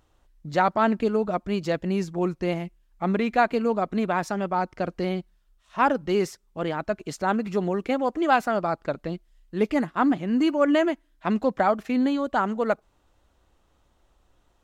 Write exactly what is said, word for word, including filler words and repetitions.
Japan के लोग अपनी जापानीज बोलते हैं, अमेरिका के लोग अपनी भाषा में बात करते हैं, हर देश और यहाँ तक इस्लामिक जो मुल्क हैं वो अपनी भाषा में बात करते हैं। लेकिन हम हिंदी बोलने में हमको प्राउड फील नहीं होता, हमको लगता